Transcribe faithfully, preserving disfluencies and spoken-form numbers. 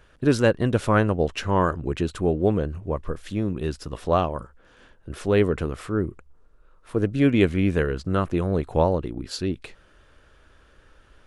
It is that indefinable charm which is to a woman what perfume is to the flower, and flavor to the fruit, for the beauty of either is not the only quality we seek.